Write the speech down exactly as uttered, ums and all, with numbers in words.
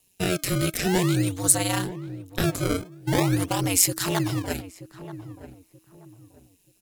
मावबाय थानाय खामानिनि बजाया आंखौ मावनो बानायसो खालामहांबाय।